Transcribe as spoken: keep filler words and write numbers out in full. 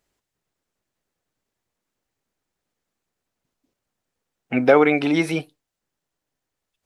الدوري الانجليزي.